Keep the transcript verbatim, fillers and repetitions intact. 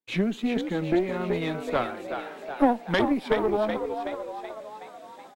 Juicy as can be on the inside. Oh, maybe so little.